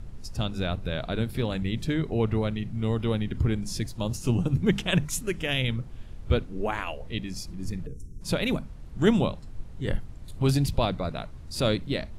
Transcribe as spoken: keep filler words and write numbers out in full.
There's tons out there. I don't feel I need to, or do I need, nor do I need to put in six months to learn the mechanics of the game. But wow, it is it is in depth. So anyway, RimWorld, yeah, was inspired by that. So yeah,